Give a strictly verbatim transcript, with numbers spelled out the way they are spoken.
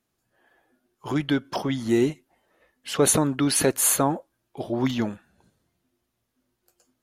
Rue de Pruyé, soixante-douze, sept cents Rouillon